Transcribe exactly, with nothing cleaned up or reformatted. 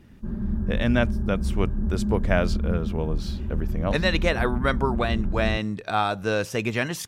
And that's that's what this book has, as well as everything else. And then again, I remember when when uh, the Sega Genesis